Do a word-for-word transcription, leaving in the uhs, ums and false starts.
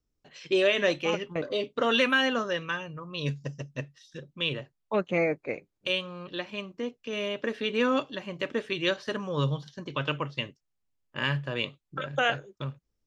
Y bueno, y que es, Ok, es problema de los demás, no mío. Mira, ok, ok. en la gente que prefirió, la gente prefirió ser mudos, un sesenta y cuatro por ciento. Ah, está bien. Ya está. Está-